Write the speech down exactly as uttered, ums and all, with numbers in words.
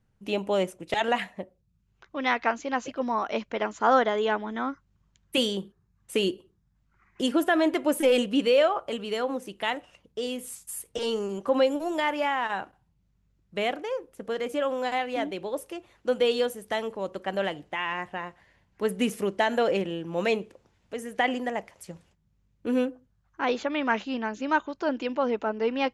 tiempo de escucharla. Una canción así como esperanzadora, digamos, ¿no? Sí, sí. Y justamente pues el video, el video musical es en como en un área verde, se podría decir, o un área Mm. de bosque, donde ellos están como tocando la guitarra, pues disfrutando el momento. Pues está linda la canción. Ujú. Ahí ya me imagino, encima justo en tiempos de pandemia